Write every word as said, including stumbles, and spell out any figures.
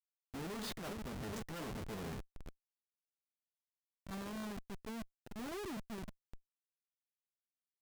よろしかったですかのところです。ああ、ここ、